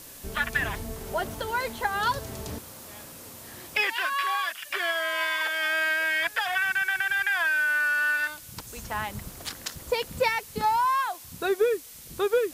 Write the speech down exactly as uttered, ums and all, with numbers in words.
What's the word, Charles? It's a catch game! We tied. Tic-tac-toe! Baby! Baby!